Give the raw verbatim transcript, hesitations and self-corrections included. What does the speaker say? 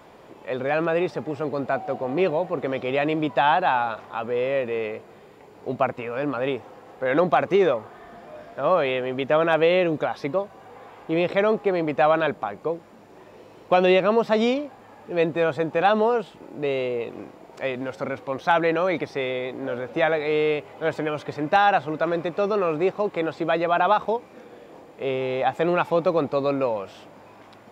El Real Madrid se puso en contacto conmigo porque me querían invitar a, a ver eh, un partido del Madrid, pero no un partido, ¿no? Y me invitaban a ver un clásico y me dijeron que me invitaban al palco. Cuando llegamos allí nos enteramos de eh, nuestro responsable, ¿no? El que se, nos decía que eh, nos teníamos que sentar, absolutamente todo, nos dijo que nos iba a llevar abajo eh, a hacer una foto con todos los